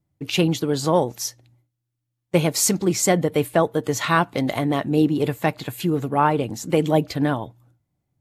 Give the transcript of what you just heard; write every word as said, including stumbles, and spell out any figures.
change the results. They have simply said that they felt that this happened and that maybe it affected a few of the ridings. They'd like to know.